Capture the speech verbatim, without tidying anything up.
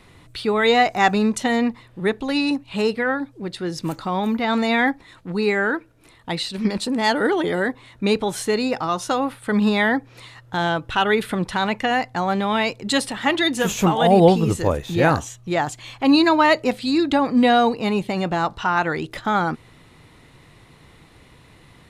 Peoria, Abington, Ripley, Hager, which was Macomb down there, Weir, I should have mentioned that earlier, Maple City also from here, uh, pottery from Tonopah, Illinois, just hundreds just of from quality all over pieces. The place, yeah. Yes, yes. And you know what? If you don't know anything about pottery, come.